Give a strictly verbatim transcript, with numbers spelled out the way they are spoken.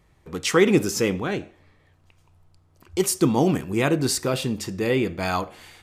But trading is the same way. It's the moment. We had a discussion today about